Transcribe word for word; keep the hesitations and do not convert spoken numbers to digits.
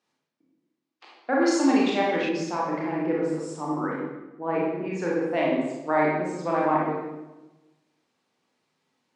Every so many chapters, you stop and kind of give us a summary. Like, these are the things, right? This is what I want you to